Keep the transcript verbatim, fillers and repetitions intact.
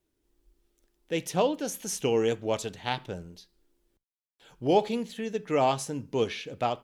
They told us the story of what had happened. Walking through the grass and bush about